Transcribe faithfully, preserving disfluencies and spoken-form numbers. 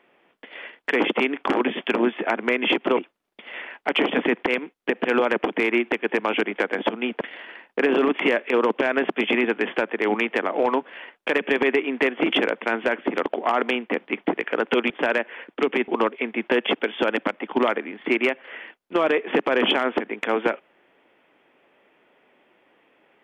creștini, curzi, druzi, armeni și ploi. Aceștia se tem de preluarea puterii de către majoritatea sunită. Rezoluția europeană sprijinită de Statele Unite la ONU, care prevede interzicerea tranzacțiilor cu arme, interdicții de călătorizarea proprietății unor entități și persoane particulare din Siria, nu are, se pare, șanse din cauza